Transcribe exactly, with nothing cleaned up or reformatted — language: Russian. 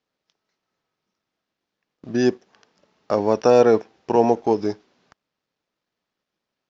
бип аватары промокоды